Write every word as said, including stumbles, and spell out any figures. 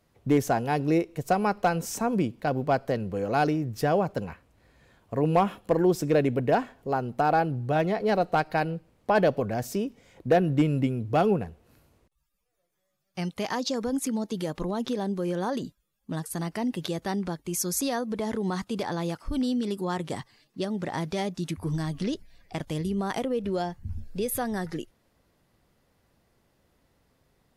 Desa Ngaglik, Kecamatan Sambi, Kabupaten Boyolali, Jawa Tengah. Rumah perlu segera dibedah lantaran banyaknya retakan pada pondasi dan dinding bangunan. M T A Cabang Simo tiga Perwakilan Boyolali melaksanakan kegiatan bakti sosial bedah rumah tidak layak huni milik warga yang berada di Dukuh Ngaglik, R T lima R W dua, Desa Ngaglik.